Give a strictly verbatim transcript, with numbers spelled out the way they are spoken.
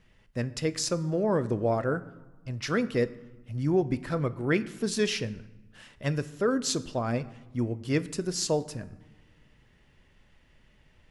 Then take some more of the water and drink it, and you will become a great physician. And the third supply you will give to the Sultan."